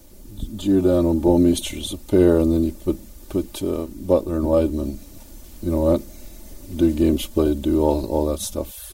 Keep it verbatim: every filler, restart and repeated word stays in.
Giordano and Baumeister as a pair, and then you put put uh, Butler and Weidman, you know what, do games played, do all all that stuff.